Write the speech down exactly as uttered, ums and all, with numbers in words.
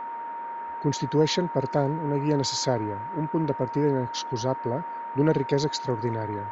Constitueixen, per tant, una guia necessària, un punt de partida inexcusable d'una riquesa extraordinària.